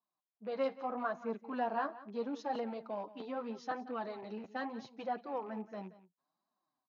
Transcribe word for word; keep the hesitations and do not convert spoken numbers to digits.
Bere forma zirkularra Jerusalemeko Hilobi Santuaren elizan inspiratu omen zen.